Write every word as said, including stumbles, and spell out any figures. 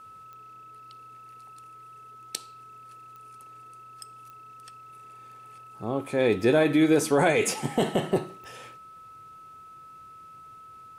Okay, did I do this right?